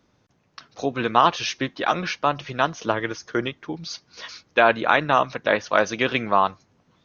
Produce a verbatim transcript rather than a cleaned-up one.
Problematisch blieb die angespannte Finanzlage des Königtums, da die Einnahmen vergleichsweise gering waren.